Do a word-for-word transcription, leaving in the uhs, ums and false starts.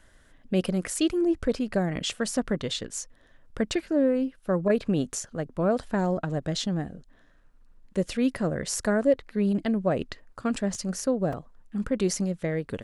Make an exceedingly pretty garnish for supper dishes, particularly for white meats like boiled fowl à la béchamel. The three colours, scarlet, green and white, contrasting so well and producing a very good